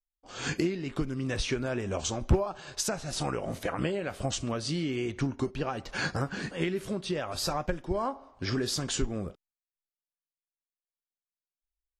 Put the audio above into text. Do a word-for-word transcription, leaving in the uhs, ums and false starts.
Et l'économie nationale et leurs emplois, ça, ça sent le renfermer, la France moisie et tout le copyright. Hein. Et les frontières, ça rappelle quoi? Je vous laisse cinq secondes.